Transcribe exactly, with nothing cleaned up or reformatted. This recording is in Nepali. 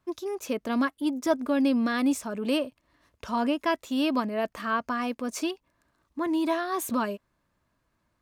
ब्याङ्किङ क्षेत्रमा इज्जत गर्ने मानिसहरूले ठगेका थिए भनेर थाहा पाएपछि म निराश भएँ।